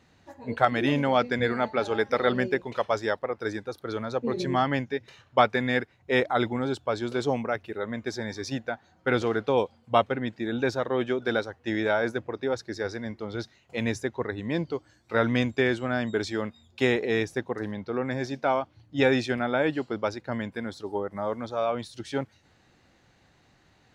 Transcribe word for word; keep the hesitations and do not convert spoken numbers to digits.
un camerino, va a tener una plazoleta realmente con capacidad para trescientas personas aproximadamente, va a tener eh, algunos espacios de sombra que realmente se necesita, pero sobre todo va a permitir el desarrollo de las actividades deportivas que se hacen entonces en este corregimiento. Realmente es una inversión que este corregimiento lo necesitaba, y adicional a ello, pues básicamente nuestro gobernador nos ha dado instrucción